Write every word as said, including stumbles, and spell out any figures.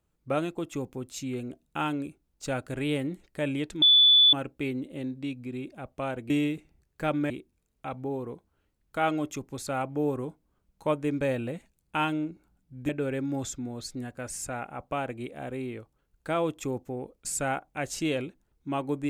Bang'e kochopo chieng' ang' chak rieny ka liet mar piny en digri apar gi kamedo aboro. Ka ang' ochopo saa aboro kodhi mbele ang' dhi medore mos mos nyaka saa apar gi ariyo. Ka ochopo saa achiel magodhiambo